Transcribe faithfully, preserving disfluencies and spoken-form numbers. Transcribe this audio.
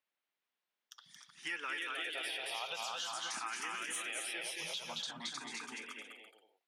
Hier leitet das Finale zwischen Italien und Montenegro.